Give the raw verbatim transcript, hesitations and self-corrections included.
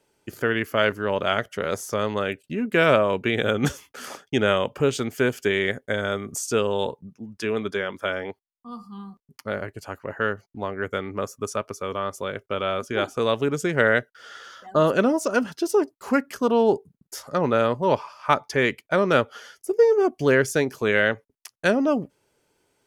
thirty-five-year-old actress. So I'm like, you go being, you know, pushing fifty and still doing the damn thing. Mm-hmm. I, I could talk about her longer than most of this episode, honestly. But uh, so yeah, so lovely to see her. Uh, and also, I've just a quick little, I don't know, little hot take. I don't know. Something about Blair Saint Clair. I don't know